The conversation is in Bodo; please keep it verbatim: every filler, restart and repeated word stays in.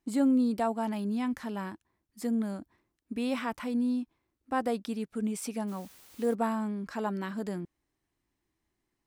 जोंनि दावगानायनि आंखालआ जोंनो बे हाथाइनि बादायगिरिफोरनि सिगाङाव लोरबां खालामना होदों।